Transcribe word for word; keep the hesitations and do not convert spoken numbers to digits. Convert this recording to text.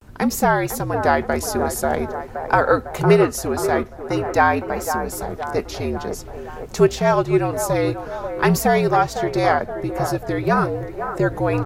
I'm sorry someone died by suicide, or, or committed suicide. They died by suicide. That changes. To a child, you don't say, I'm sorry you lost your dad, because if they're young, they're going